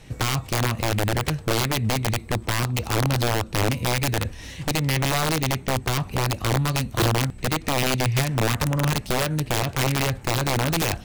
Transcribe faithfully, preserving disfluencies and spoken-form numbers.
තාක් යනවා ඒ ගෙදරට. මේ වෙද්දී ඩිටෙක්ටිව් පාක්ගේ අම්මා ජීවත් වෙන්නේ ඒ ගෙදර. ඉතින් මේ වෙලාවේ ඩිටෙක්ටිව් පාක් එයාගේ අම්මගෙන් අහනවා ඩිටෙක්ටිව් ලේඩි හැන් මට මොනවා හරි කියන්න කියලා පණිවිඩයක් කියලා දෙනවද කියලා.